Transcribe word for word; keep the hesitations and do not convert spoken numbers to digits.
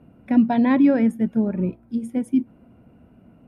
Campanario es de torre y se sitúa